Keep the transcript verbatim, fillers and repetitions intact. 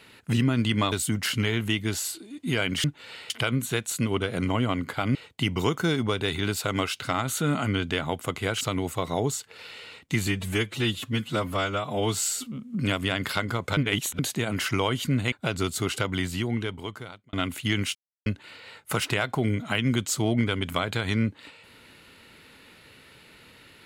wie man die Mauer des Südschnellweges eher in Stand setzen oder erneuern kann. Die Brücke über der Hildesheimer Straße, eine der Hauptverkehrsstraßen Hannover raus, die sieht wirklich mittlerweile aus, ja, wie ein kranker Patient, der an Schläuchen hängt. Also zur Stabilisierung der Brücke hat man an vielen Stellen Verstärkungen eingezogen, damit weiterhin